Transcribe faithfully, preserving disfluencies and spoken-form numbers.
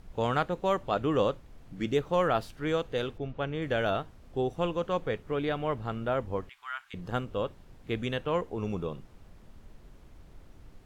কৰ্ণাটকৰ পাদুৰত বিদেশৰ ৰাষ্ট্ৰীয় তেল কোম্পানীৰ দ্বাৰা কৌশলগত পেট্ৰলিয়ামৰ ভাণ্ডাৰ ভৰ্তি কৰাৰ সিদ্ধান্তত কেবিনেটৰ অনুমোদন